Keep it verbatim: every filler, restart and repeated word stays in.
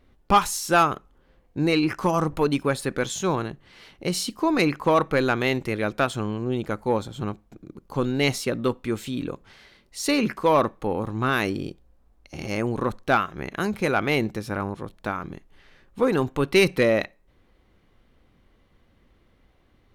passa nel corpo di queste persone, e siccome il corpo e la mente in realtà sono un'unica cosa, sono connessi a doppio filo, se il corpo ormai è un rottame, anche la mente sarà un rottame. Voi non potete